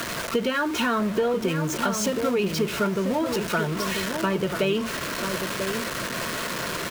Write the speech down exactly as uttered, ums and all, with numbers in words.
The downtown buildings are separated from the waterfront by the bay